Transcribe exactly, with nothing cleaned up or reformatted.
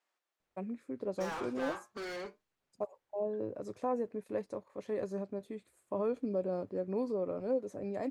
gefühlt oder sonst Ja, ja. irgendwas. Mhm. Weil, also klar, sie hat mir vielleicht auch wahrscheinlich, also sie hat mir natürlich verholfen bei der Diagnose oder ne, das irgendwie